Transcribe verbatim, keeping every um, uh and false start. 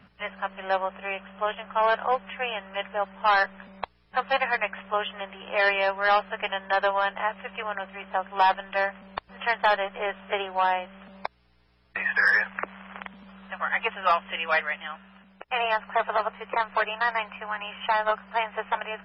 This company level three explosion call at Oak Tree in Midvale Park. Complainant heard an explosion in the area. We're also getting another one at fifty-one oh three South Lavender. It turns out it is citywide. East area? I guess it's all citywide right now. Any else clear for level two ten forty-nine nine two one East Shiloh. Complainant says somebody is